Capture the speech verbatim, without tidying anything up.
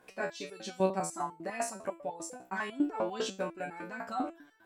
expectativa de votação dessa proposta ainda hoje pelo plenário da Câmara,